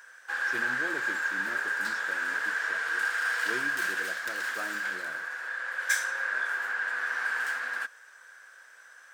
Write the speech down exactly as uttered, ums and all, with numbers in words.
Se non vuole che il filmato finisca nel notiziario, Wade deve lasciare Prime a loro.